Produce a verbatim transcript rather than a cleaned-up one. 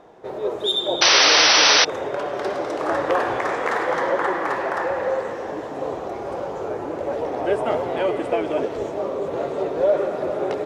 Vesna, evo ti stavi dolje.